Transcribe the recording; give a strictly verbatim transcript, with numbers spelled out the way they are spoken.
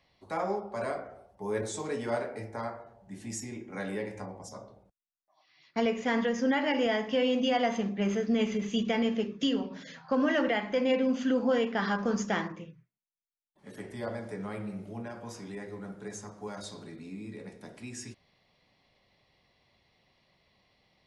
para poder sobrellevar esta difícil realidad que estamos pasando. Alexandro, es una realidad que hoy en día las empresas necesitan efectivo. ¿Cómo lograr tener un flujo de caja constante? Efectivamente, no hay ninguna posibilidad que una empresa pueda sobrevivir en esta crisis.